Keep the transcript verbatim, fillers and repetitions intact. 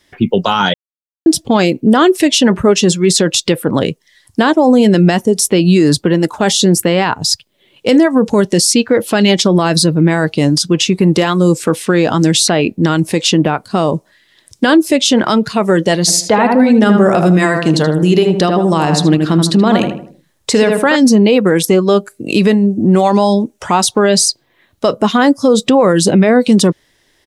people buy. At this point, nonfiction approaches research differently, not only in the methods they use, but in the questions they ask. In their report, The Secret Financial Lives of Americans, which you can download for free on their site, nonfiction dot co, Nonfiction uncovered that a staggering number of Americans are leading double lives when it comes to money. To their friends and neighbors, they look even normal, prosperous, but behind closed doors, Americans are